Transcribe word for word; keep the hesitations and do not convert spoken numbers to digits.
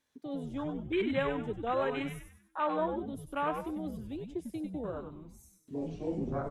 de um bilhão de dólares ao longo dos próximos vinte e cinco anos.